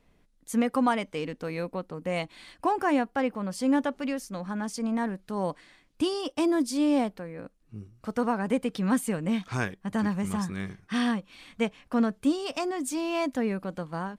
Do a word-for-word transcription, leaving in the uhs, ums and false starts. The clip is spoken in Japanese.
詰め込まれているということで、今回やっぱりこの新型プリウスのお話になると ティーエヌジーエー という言葉が出てきますよね、うん、はい、渡辺さん、ね、はい、でこの ティーエヌジーエー という言葉、